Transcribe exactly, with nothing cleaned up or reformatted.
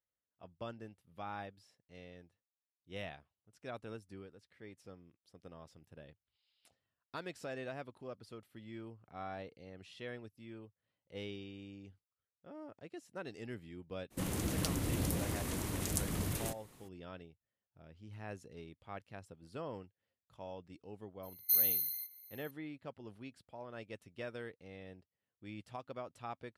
abundant vibes, and yeah, let's get out there. Let's do it. Let's create some something awesome today. I'm excited. I have a cool episode for you. I am sharing with you a, uh, I guess not an interview, but it's a conversation that I had with Paul Colaianni. Uh, he has a podcast of his own called The Overwhelmed Brain. And every couple of weeks, Paul and I get together and we talk about topics